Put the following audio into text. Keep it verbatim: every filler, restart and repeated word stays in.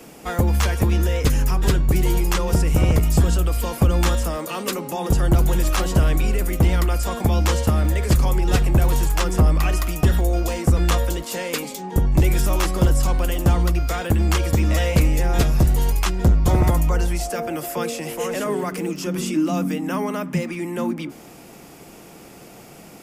Fact that we lit. Hop on the beat and you know it's a hit. Switch up the flow for the one time. I'm on the ball and turn up when it's crunch time. Eat every day, I'm not talking about lunchtime. Niggas call me lacking, that was just one time. I just be different with ways, I'm nothing to change. Niggas always gonna talk, but they not really about it, and niggas be lame, yeah. All my brothers, we step into function. And I'm rocking new drip and she love it. Now when I baby, you know we be